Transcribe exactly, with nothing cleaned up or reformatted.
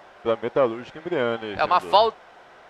Da Metalúrgica Embriane. É uma falta.